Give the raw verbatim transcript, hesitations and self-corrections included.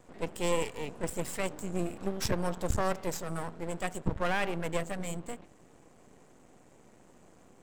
perché eh, questi effetti di luce molto forte sono diventati popolari immediatamente.